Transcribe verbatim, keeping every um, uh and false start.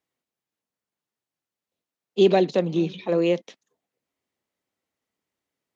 إيه بقى اللي بتعمليه في الحلويات؟